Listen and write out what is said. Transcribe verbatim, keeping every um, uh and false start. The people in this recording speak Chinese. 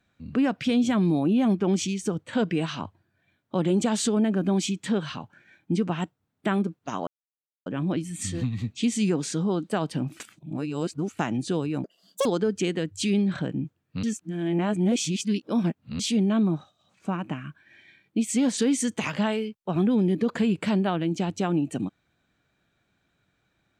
不要偏向某一样东西说特别好哦，人家说那个东西特好，你就把它当着宝，然后一直吃。其实有时候造成我有如反作用，我都觉得均衡。就是人家人家习讯那么发达，你只要随时打开网络，你都可以看到人家教你怎么。